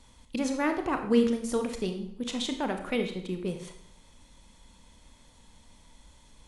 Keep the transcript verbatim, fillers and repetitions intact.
It is a roundabout wheedling sort of thing which I should not have credited you with.